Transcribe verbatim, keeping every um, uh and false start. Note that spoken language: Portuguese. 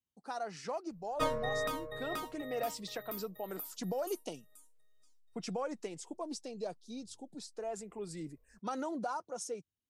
o cara jogue bola e mostre em campo que ele merece vestir a camisa do Palmeiras. Futebol ele tem. Futebol ele tem. Desculpa me estender aqui, desculpa o estresse, inclusive. Mas não dá pra aceitar